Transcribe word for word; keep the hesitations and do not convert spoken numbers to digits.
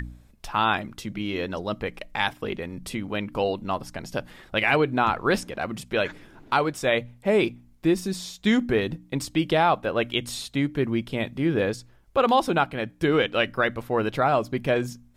time to be an Olympic athlete and to win gold and all this kind of stuff. Like, I would not risk it. I would just be like, I would say, hey, this is stupid, and speak out that, like, it's stupid, we can't do this. But I'm also not going to do it, like, right before the trials, because